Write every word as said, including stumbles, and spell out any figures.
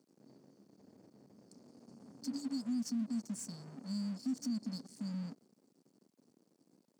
Today about Martin and Battlesong, I have to look at it from